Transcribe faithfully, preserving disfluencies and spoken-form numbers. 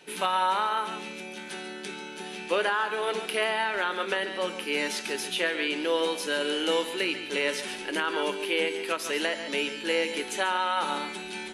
far. But I don't care, I'm a mental case, cause Cherry Knoll's a lovely place, and I'm okay cause they let me play guitar.